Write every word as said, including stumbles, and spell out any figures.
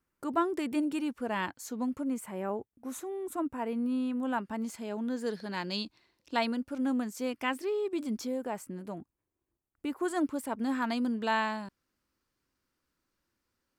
गोबां दैदेनगिरिफोरा सुबुंफोरनि सायाव गुसुं समफारिनि मुलाम्फानि सायाव नोजोर होनानै लाइमोनफोरनो मोनसे गाज्रि बिदिन्थि होगासिनो दं। बेखौ जों फोसाबनो हानायमोनब्ला!